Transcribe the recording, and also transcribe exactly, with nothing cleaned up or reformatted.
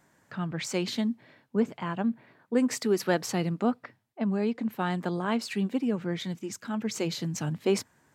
Conversation with Adam, links to his website and book, and where you can find the live stream video version of these conversations on Facebook.